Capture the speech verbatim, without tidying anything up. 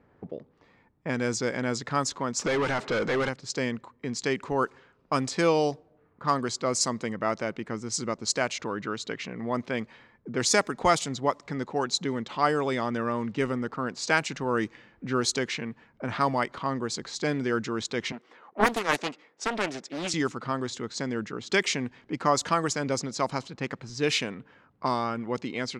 And as a, and as a consequence, they would have to they would have to stay in in state court until Congress does something about that, because this is about the statutory jurisdiction. And one thing, they're separate questions. What can the courts do entirely on their own given the current statutory jurisdiction, and how might Congress extend their jurisdiction? One thing, I think sometimes it's easier for Congress to extend their jurisdiction because Congress then doesn't itself have to take a position on what the answer to